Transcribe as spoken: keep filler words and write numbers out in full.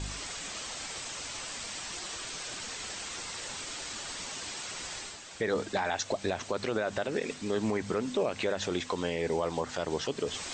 Pero a las, cua- las cuatro de la tarde no es muy pronto. ¿A qué hora soléis comer o almorzar vosotros?